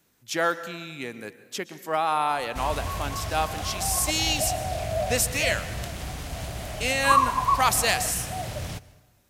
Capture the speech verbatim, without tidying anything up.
jerky and the chicken fry and all that fun stuff. And she sees this deer in process.